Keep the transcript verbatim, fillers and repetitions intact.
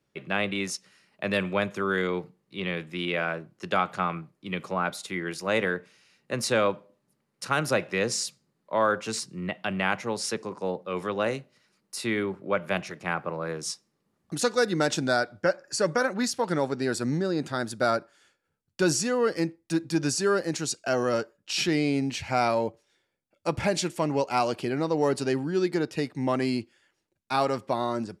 nineties, and then went through, you know, the uh, the dot-com, you know, collapse two years later. And so times like this are just na- a natural cyclical overlay to what venture capital is. I'm so glad you mentioned that. Be- so Bennett, we've spoken over the years a million times about does zero in- do, do the zero interest era change how a pension fund will allocate? In other words, are they really going to take money out of bonds,